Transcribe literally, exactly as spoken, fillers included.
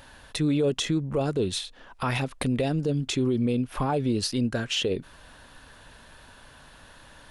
To your two brothers, I have condemned them to remain five years in that shape.